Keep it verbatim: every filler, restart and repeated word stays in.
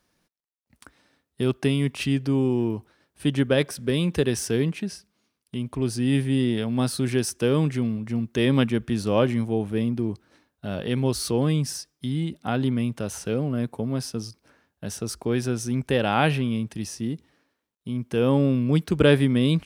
eu tenho tido feedbacks bem interessantes, inclusive uma sugestão de um, de um tema de episódio envolvendo uh, emoções e alimentação, né? Como essas, essas coisas interagem entre si. Então, muito brevemente,